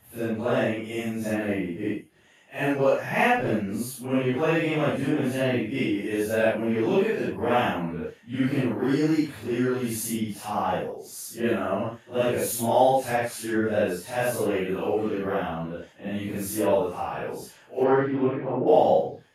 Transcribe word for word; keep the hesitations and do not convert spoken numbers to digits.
than playing in ten eighty p. And what happens when you play a game like Doom in ten eighty p is that when you look at the ground, you can really clearly see tiles, you know? Like a small texture that is tessellated over the ground, and you can see all the tiles. Or if you look at the wall,